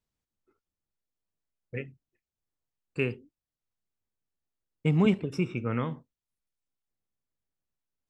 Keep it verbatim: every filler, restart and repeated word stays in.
Eh, Que es muy específico, ¿no?